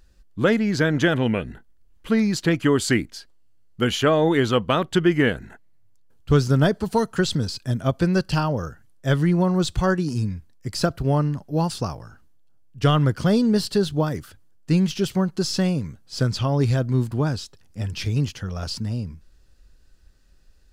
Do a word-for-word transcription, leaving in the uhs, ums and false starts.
Ladies and gentlemen, please take your seats. The show is about to begin. 'Twas the night before Christmas, and up in the tower, everyone was partying, except one Wallflower. John McClane missed his wife. Things just weren't the same since Holly had moved west and changed her last name.